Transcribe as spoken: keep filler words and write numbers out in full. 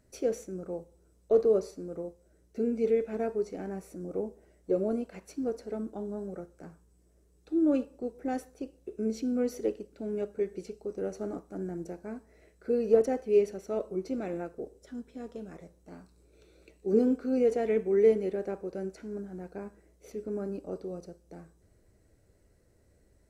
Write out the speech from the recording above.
치였으므로 어두웠으므로 등 뒤를 바라보지 않았으므로 영혼이 갇힌 것처럼 엉엉 울었다. 통로 입구 플라스틱 음식물 쓰레기통 옆을 비집고 들어선 어떤 남자가 그 여자 뒤에 서서 울지 말라고 창피하게 말했다. 우는 그 여자를 몰래 내려다보던 창문 하나가 슬그머니 어두워졌다.